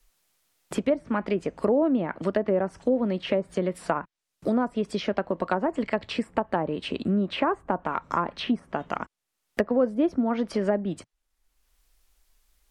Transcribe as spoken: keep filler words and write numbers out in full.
Теперь смотрите, кроме вот этой раскованной части лица, у нас есть еще такой показатель, как чистота речи. Не частота, а чистота. Так вот, здесь можете забить.